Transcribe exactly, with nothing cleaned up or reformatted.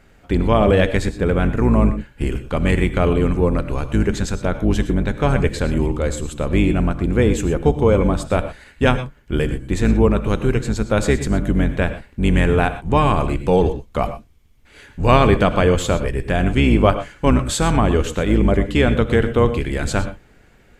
vaaleja käsittelevän runon Hilkka Merikallion vuonna tuhatyhdeksänsataakuusikymmentäkahdeksan julkaistusta Viina-Matin veisuja kokoelmasta ja levytti sen vuonna tuhatyhdeksänsataaseitsemänkymmentä nimellä Vaalipolkka. Vaalitapa, jossa vedetään viiva, on sama, josta Ilmari Kianto kertoo kirjansa